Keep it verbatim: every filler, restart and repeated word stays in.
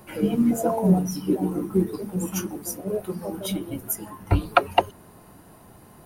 yemeza ko mu gihe uru rwego rw'ubucuruzi buto n'ubuciriritse ruteye imbere